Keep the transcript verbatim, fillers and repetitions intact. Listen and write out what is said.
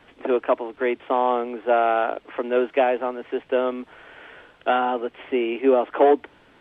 to a couple of great songs uh, from those guys on the system. Uh, let's see, who else? Cold